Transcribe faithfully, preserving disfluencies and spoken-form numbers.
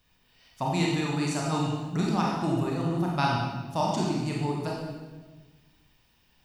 Phóng viên vê o vê Giao thông đối thoại cùng với ông Đỗ Văn Bằng, Phó Chủ tịch Hiệp hội Vận